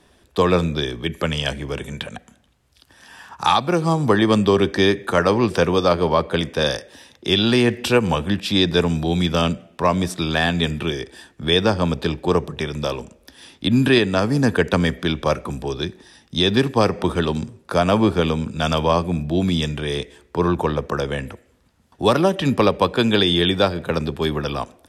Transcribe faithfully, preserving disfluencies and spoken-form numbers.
தொடர்ந்து விற்பனையாகி வருகின்றன. ஆபிரகாம் வழிவந்தோருக்கு கடவுள் தருவதாக வாக்களித்த எல்லையற்ற மகிழ்ச்சியை தரும் பூமிதான் பிராமிஸ் லேண்ட் என்று வேதாகமத்தில் கூறப்பட்டிருந்தாலும் இன்றைய நவீன கட்டமைப்பில் பார்க்கும்போது எதிர்பார்ப்புகளும் கனவுகளும் நனவாகும் பூமி என்றே பொருள் கொள்ளப்பட வேண்டும். வரலாற்றின் பல பக்கங்களை எளிதாக கடந்து போய்விடலாம்.